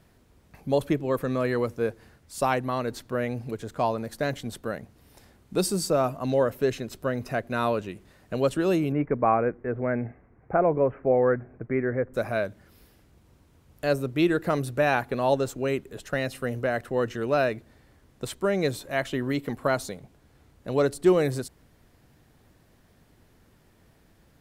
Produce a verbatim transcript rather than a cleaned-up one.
Most people are familiar with the side-mounted spring, which is called an extension spring. This is a, a more efficient spring technology. And what's really unique about it is when pedal goes forward, the beater hits the head. As the beater comes back and all this weight is transferring back towards your leg, the spring is actually recompressing. And what it's doing is it's